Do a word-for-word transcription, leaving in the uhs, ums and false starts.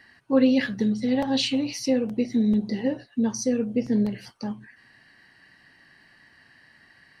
Ur iyi-xeddmet ara acrik s iṛebbiten n ddheb neɣ s iṛebbiten n lfeṭṭa.